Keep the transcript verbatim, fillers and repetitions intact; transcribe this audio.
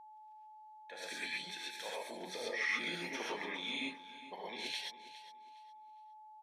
Das Gebiet ist aufgrund seiner schwierigen Topologie noch nicht